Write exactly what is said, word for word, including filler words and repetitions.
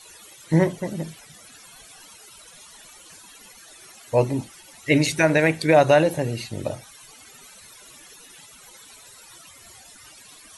Oğlum enişten demek ki bir adalet arayışında.